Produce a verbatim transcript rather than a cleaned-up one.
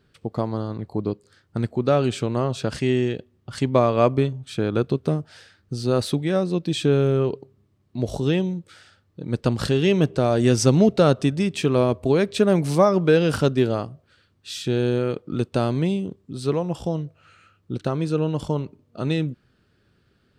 יש פה כמה נקודות. הנקודה הראשונה שהכי הכי בערה בי, שהעלית אותה, זה הסוגיה הזאת שמוכרים, מתמחרים את היזמות העתידית של הפרויקט שלהם כבר בערך הדירה, שלטעמי זה לא נכון. לטעמי זה לא נכון. אני